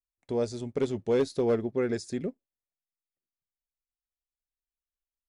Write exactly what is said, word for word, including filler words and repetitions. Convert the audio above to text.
¿Tú haces un presupuesto o algo por el estilo?